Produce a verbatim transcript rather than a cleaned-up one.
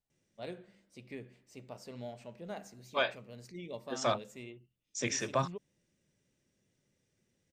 Voilà, c'est que c'est pas seulement en championnat, c'est aussi en Ouais, Champions League. c'est Enfin, ça. heu, c'est C'est que c'est c'est c'est pas toujours